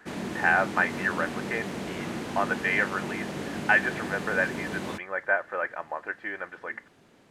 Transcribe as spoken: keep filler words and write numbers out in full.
have my gear replicate on the day of release, I just remember that he's been living like that for like a month or two, and I'm just like,